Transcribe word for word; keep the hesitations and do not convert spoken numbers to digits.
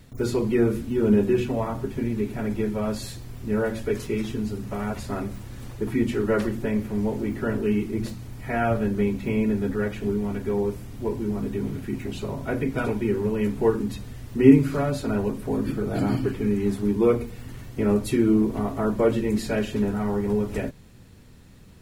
This will give you an additional opportunity to kind of give us your expectations and thoughts on the future of everything from what we currently ex- have and maintain and the direction we want to go with what we want to do in the future. So I think that'll be a really important meeting for us, and I look forward for that opportunity as we look, you know, to uh, our budgeting session and how we're going to look at